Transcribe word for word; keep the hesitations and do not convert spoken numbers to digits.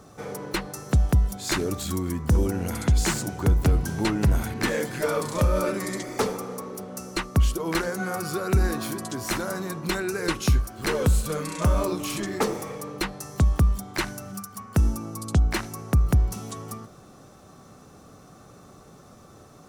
Сердцу ведь больно, сука, так больно. Не говори, что время залечит и станет мне легче. Просто молчи.